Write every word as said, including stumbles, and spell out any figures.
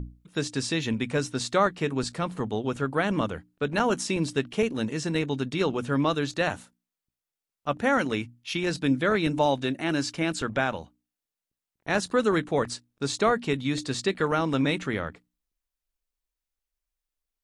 this decision because the star kid was comfortable with her grandmother, but now it seems that Caitlyn isn't able to deal with her mother's death. Apparently, she has been very involved in Anna's cancer battle. As per the reports, the star kid used to stick around the matriarch,